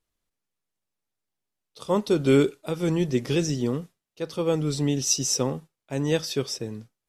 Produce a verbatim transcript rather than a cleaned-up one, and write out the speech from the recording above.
trente-deux avenue des Grésillons, quatre-vingt-douze mille six cents Asnières-sur-Seine